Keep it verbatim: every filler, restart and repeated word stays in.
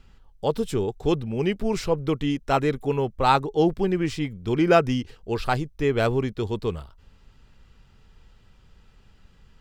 অথচ খোদ মণিপুর শব্দটি তাদের কোন প্রাগঔপনিবেশিক দলিলাদি ও সাহিত্যে ব্যবহৃত হতো না